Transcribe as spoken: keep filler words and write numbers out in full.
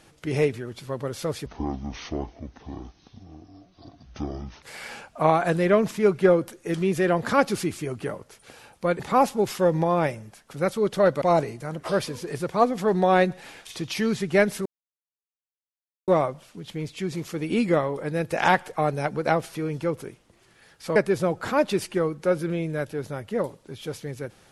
behavior, which is what a sociopath. The psychopath uh, does. Uh, and they don't feel guilt. It means they don't consciously feel guilt. But it's possible for a mind, because that's what we're talking about, body, not a person. Is it possible for a mind to choose against love, which means choosing for the ego, and then to act on that without feeling guilty? So that there's no conscious guilt doesn't mean that there's not guilt. It just means that